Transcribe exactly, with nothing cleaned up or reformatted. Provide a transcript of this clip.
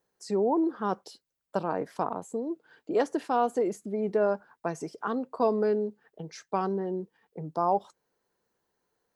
Aktion hat drei Phasen. Die erste Phase ist wieder bei sich ankommen, entspannen, im Bauch